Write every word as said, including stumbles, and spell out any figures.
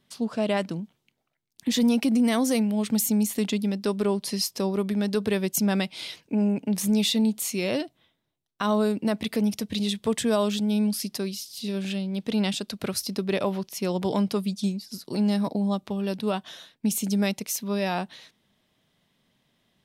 slúcha radu. Že niekedy naozaj môžeme si myslieť, že ideme dobrou cestou, robíme dobré veci, máme vznešený cieľ, ale napríklad niekto príde, že počuje, ale že nemusí to ísť, že neprináša to proste dobré ovocie, lebo on to vidí z iného uhla pohľadu a my si ideme aj tak svoje a